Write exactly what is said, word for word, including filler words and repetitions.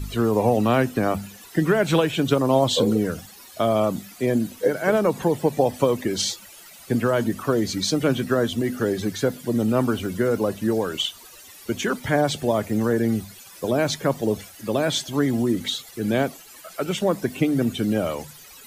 through the whole night now. Congratulations on an awesome year. Um, and, and I know Pro Football Focus can drive you crazy. Sometimes it drives me crazy, except when the numbers are good like yours. But your pass blocking rating the last couple of the last three weeks in that, I just want the kingdom to know